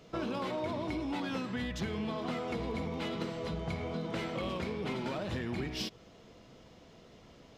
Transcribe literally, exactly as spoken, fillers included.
Long will be tomorrow. Oh, I wish